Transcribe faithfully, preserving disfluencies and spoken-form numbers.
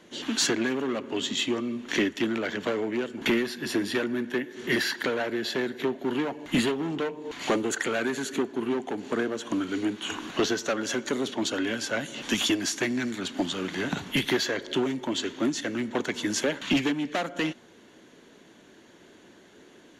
Celebro la posición que tiene la jefa de gobierno, que es esencialmente esclarecer qué ocurrió. Y segundo, cuando esclareces qué ocurrió con pruebas, con elementos, pues establecer qué responsabilidades hay de quienes tengan responsabilidad y que se actúe en consecuencia, no importa quién sea. Y de mi parte,